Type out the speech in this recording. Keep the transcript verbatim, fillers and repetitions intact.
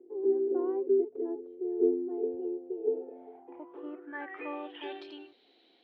If I could touch you with my pinky to keep my cold heart